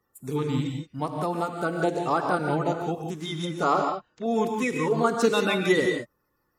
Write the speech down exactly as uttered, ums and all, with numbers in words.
ಧೋನಿ ಮತ್ತವನ ತಂಡದ ಆಟ ನೋಡಕ್ ಹೋಗ್ತಿದೀವಿ ಅಂತ ಪೂರ್ತಿ ರೋಮಾಂಚನ ನಂಗೆ.